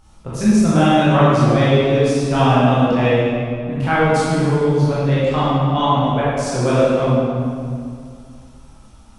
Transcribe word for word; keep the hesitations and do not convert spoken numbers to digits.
But since the man that runs away lives to die another day, and cowards funerals when they come are not wept so well at home,